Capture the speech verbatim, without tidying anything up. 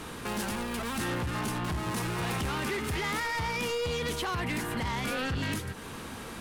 Chartered flight, a chartered flight.